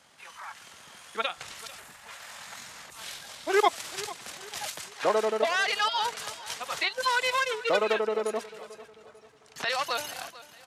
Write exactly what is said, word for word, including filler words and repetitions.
Di bawah. Di bawah. Down, down, down, down. Ah, dia low. Dia low, dia low, dia low. Tak ada apa.